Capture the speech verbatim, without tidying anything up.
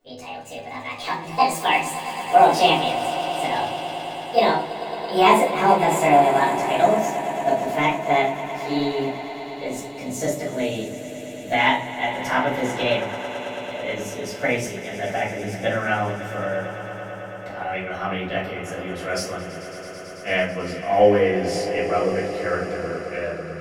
Be title two, but I'm not counting that as far as world champions. So, you know, he hasn't held necessarily a lot of titles, but the fact that he is consistently that at the top of his game is, is crazy. And the fact that he's been around for, I don't even know how many decades that he was wrestling and was always a relevant character. And